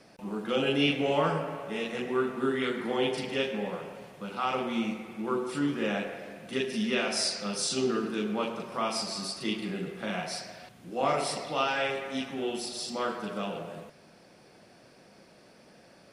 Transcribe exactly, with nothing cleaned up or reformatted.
We're going to need more, and we're, we're going to get more. But how do we work through that, get to yes uh, sooner than what the process has taken in the past? Water supply equals smart development.